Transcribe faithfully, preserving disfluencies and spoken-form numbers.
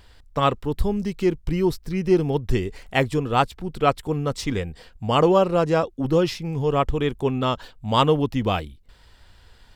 তাঁর প্রথম দিকের প্রিয় স্ত্রীদের মধ্যে একজন রাজপুত রাজকন্যা ছিলেন, মাড়োয়ারের রাজা উদয় সিংহ রাঠোরের কন্যা মানবতী বাই।